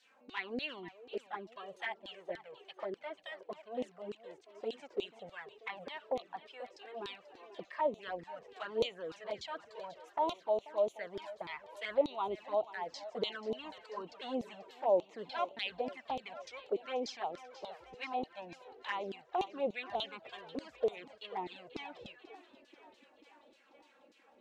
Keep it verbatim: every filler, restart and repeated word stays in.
My name is Antointa Elizabeth, a contestant of Miss Goldfish twenty twenty-one. I therefore appeal to you mindful to cast your vote for Lizzo to the short code star four four seven star seven one four hash to the nominees code P Z four to help identify the true potentials of women and our youth. Help me bring out the can-do spirit in our youth. Thank you.